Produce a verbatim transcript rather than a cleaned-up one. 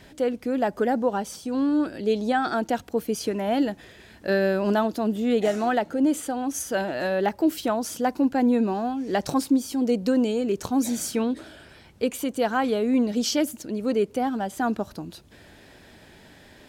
tels que la collaboration, les liens interprofessionnels. Euh, on a entendu également la connaissance, euh, la confiance, l'accompagnement, la transmission des données, les transitions, et cetera. Il y a eu une richesse au niveau des termes assez importante.